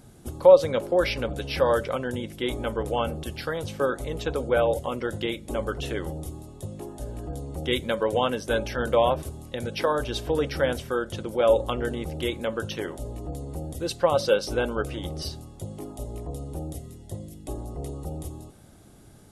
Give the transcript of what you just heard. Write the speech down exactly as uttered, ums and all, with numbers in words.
causing a portion of the charge underneath gate number one to transfer into the well under gate number two. Gate number one is then turned off and the charge is fully transferred to the well underneath gate number two. This process then repeats.